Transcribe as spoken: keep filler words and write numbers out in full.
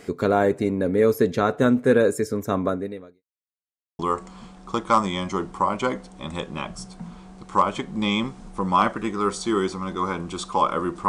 දුකලා ඉතින් මේ ඔස්සේ ජාත්‍යන්තර සිසුන් සම්බන්ධනේ වගේ. Click on the Android project and hit next. The project name for my particular series, I'm going to go ahead and just call every project